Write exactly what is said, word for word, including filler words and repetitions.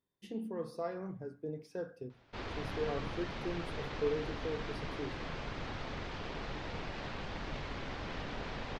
The application for asylum has been accepted since they are victims of political persecution.